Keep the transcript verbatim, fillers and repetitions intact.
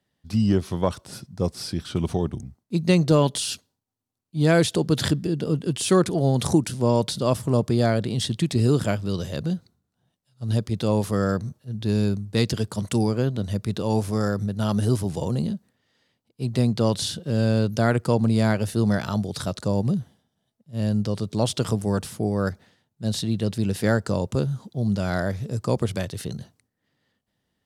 die je verwacht dat zich zullen voordoen? Ik denk dat juist op het, ge- het soort onroerend goed wat de afgelopen jaren de instituten heel graag wilden hebben. Dan heb je het over de betere kantoren. Dan heb je het over met name heel veel woningen. Ik denk dat uh, daar de komende jaren veel meer aanbod gaat komen. En dat het lastiger wordt voor mensen die dat willen verkopen om daar uh, kopers bij te vinden.